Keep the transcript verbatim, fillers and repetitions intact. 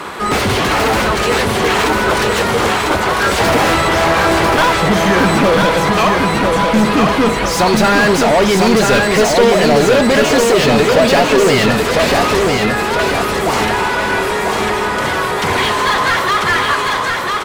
Sometimes all you need is a pistol and a little bit of precision to clutch out the win. Clutch out the win.